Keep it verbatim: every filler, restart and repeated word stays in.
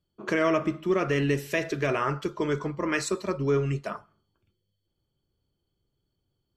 Creò la pittura delle "Fêtes galantes" come compromesso tra due unità.